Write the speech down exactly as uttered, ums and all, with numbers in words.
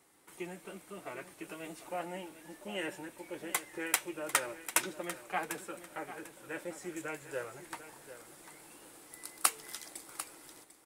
Porque nem tanto raro, é porque também a gente quase nem não conhece, né? Pouca gente quer cuidar dela. Justamente por causa dessa defensividade dela, né?